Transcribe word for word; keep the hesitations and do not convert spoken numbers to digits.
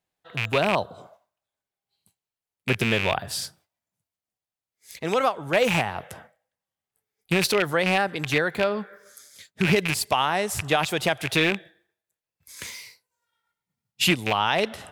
well with the midwives. And what about Rahab? You know the story of Rahab in Jericho, who hid the spies, Joshua chapter two? She lied